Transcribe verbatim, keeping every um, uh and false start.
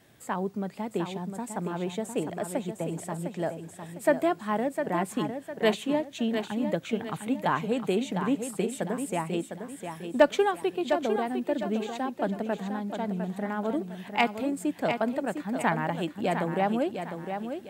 South मधल्या देशांचा समावेश असेल असंही त्यांनी सांगितलं। सध्या भारत, ब्राझील, रशिया, चीन आणि दक्षिण आफ्रिका हे देश ब्रिक्सचे सदस्य आहेत। दक्षिण आफ्रिकेच्या दौऱ्यानंतर ब्रिक्सच्या पंतप्रधानांच्या निमंत्रणावरून एथेन्स इथं पंतप्रधान जाणार आहेत। या दौऱ्यामुळे